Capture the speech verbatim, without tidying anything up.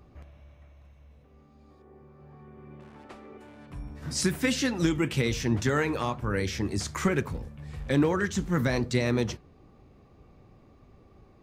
Sufficient lubrication during operation is critical in order to prevent damage